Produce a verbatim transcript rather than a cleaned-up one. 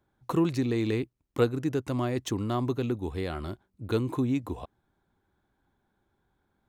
ഉഖ്രുൽ ജില്ലയിലെ പ്രകൃതിദത്തമായ ചുണ്ണാമ്പുകല്ല് ഗുഹയാണ് ഖങ്ഖുയി ഗുഹ.